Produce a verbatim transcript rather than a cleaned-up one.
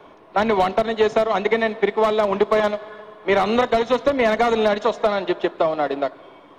నన్ను ఒంటరిని చేశారు, అందుకే నేను పిరికి వాళ్ళ ఉండిపోయాను, మీరు అందరూ కలిసి వస్తే మీ వెనకాల నడిచి వస్తానని చెప్పి చెప్తా ఉన్నాడు ఇందాక.